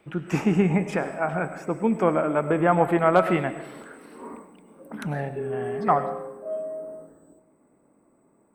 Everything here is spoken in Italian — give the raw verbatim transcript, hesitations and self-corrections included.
tutti, cioè, a questo punto la, la beviamo fino alla fine. Eh, no.